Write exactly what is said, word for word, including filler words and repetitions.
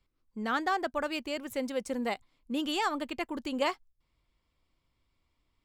நான் தான் அந்த புடவைய தேர்வு செஞ்சு வச்சிருந்தேன். நீங்க ஏன் அவங்ககிட்ட குடுத்தீங்க?